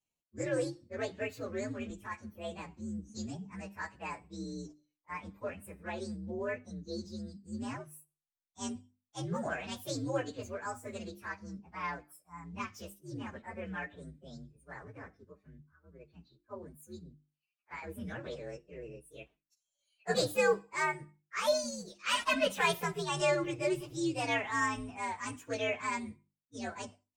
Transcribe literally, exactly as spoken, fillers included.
literally the right virtual room. We're going to be talking today about being human. I'm going to talk about the uh, importance of writing more engaging emails and and more. And I say more because we're also going to be talking about um, not just email, but other marketing things as well. Look at our people from all over the country, Poland, Sweden. Uh, I was in Norway earlier this year. Okay, so um, I, I I'm going to try something. I know for those of you that are on uh, on Twitter, um, you know, I